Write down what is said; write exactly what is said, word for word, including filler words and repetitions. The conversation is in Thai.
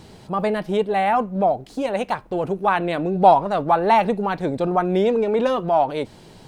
มาเป็นอาทิตย์แล้วบอกเหี้ยอะไรให้กักตัวทุกวันเนี่ยมึงบอกตั้งแต่วันแรกที่กูมาถึงจนวันนี้มึงยังไม่เลิกบอกอีก